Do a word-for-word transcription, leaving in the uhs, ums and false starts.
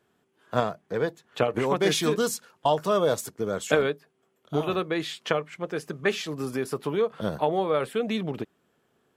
Ha evet. Çarpışma Ve o beş testi... yıldız altı hava yastıklı versiyon. Evet. Burada ha. da beş çarpışma testi beş yıldız diye satılıyor. Evet. Ama o versiyon değil burada.